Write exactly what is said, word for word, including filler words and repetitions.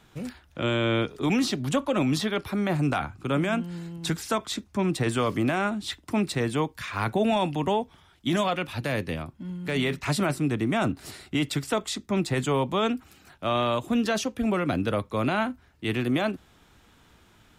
네? 어, 음식 무조건 음식을 판매한다. 그러면 음. 즉석식품 제조업이나 식품 제조 가공업으로 인허가를 받아야 돼요. 음. 그러니까 예를 다시 말씀드리면 이 즉석식품 제조업은 어, 혼자 쇼핑몰을 만들었거나 예를 들면